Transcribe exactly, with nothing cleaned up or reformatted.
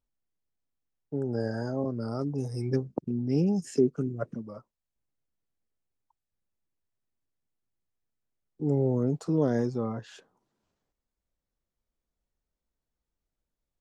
Não, nada. Ainda nem sei quando vai acabar. Muito mais, eu acho.